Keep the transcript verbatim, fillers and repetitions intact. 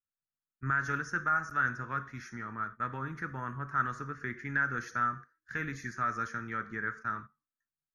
مجالس بحث و انتقاد پیش می آمد و با اینکه با آنها تناسب فکری نداشتم خیلی چیزها ازشان یاد گرفتم.